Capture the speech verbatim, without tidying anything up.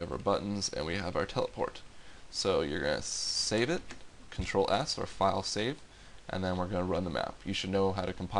We have our buttons, and we have our teleport. So you're going to save it, Control S or File Save, and then we're going to run the map. You should know how to compile